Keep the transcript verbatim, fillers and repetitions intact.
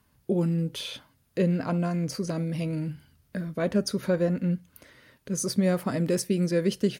und in anderen Zusammenhängen äh, weiter zu verwenden. Das ist mir vor allem deswegen sehr wichtig,